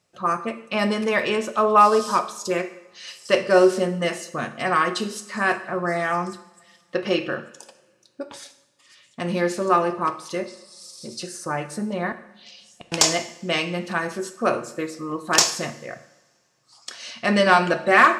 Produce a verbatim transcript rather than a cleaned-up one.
pocket. And then there is a lollipop stick that goes in this one. And I just cut around the paper. Oops. And here's the lollipop stick. It just slides in there. And then it magnetizes closed. There's a little five cent there. And then on the back